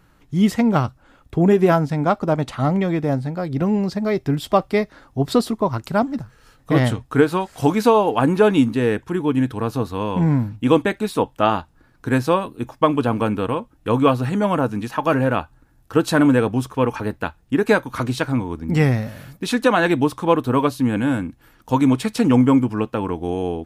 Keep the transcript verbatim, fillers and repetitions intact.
이 생각, 돈에 대한 생각, 그다음에 장악력에 대한 생각, 이런 생각이 들 수밖에 없었을 것 같긴 합니다. 그렇죠. 네. 그래서 거기서 완전히 이제 프리고진이 돌아서서 음. 이건 뺏길 수 없다. 그래서 국방부 장관더러 여기 와서 해명을 하든지 사과를 해라. 그렇지 않으면 내가 모스크바로 가겠다. 이렇게 갖고 가기 시작한 거거든요. 예. 근데 실제 만약에 모스크바로 들어갔으면은 거기 뭐 체첸 용병도 불렀다 그러고